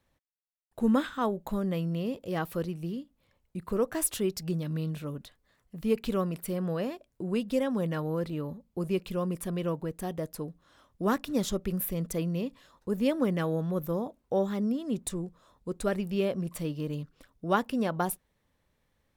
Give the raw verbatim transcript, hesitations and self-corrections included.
Kuma hau kona-inĩ ya borithi, ikũrũka straight nginya main road. Thiĩ kilomita ĩmwe, wĩingĩre mwena wa ũrĩo, ũthiĩ kilomita mĩrongo ĩtandatũ. Wakinya shopping center-inĩ, ũthiĩ mwena wa ũmotho, o hanini tu, ũtwarithie mita igĩrĩ. Wakinya bus